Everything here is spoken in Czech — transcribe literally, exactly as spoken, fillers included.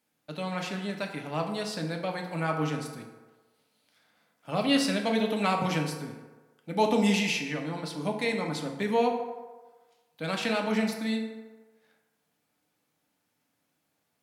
A to mám naší rodině taky. Hlavně se nebavit o náboženství. Hlavně se nebavit o tom náboženství. Nebo o tom Ježíši. Že? My máme svůj hokej, máme své pivo. To je naše náboženství.